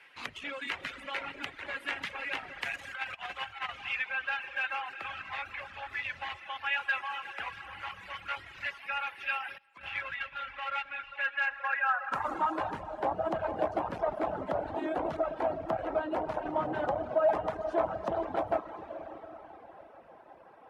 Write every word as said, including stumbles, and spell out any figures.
Açıyor yıldızların üstüne bayan. Esmer Adana zirveden selam. Durmak yok o bir patlamaya devam. Yok bundan sonra ses Arapça. Açıyor yıldızlara müptezel bayan. Armanım, babanın önünde çok sakın. Gördüğüm bu raketleri benim tırmanır. O bayan şu açıldı.